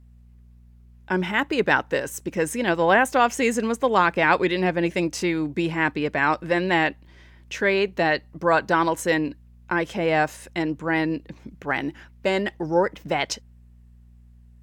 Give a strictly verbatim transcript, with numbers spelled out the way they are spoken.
I'm happy about this because, you know, the last offseason was the lockout. We didn't have anything to be happy about. Then that trade that brought Donaldson, I K F, and Bren, Bren, Ben Rortvedt